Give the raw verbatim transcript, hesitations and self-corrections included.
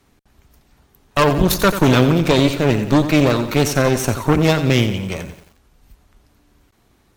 Augusta fue la única hija del duque y la duquesa de Sajonia-Meiningen.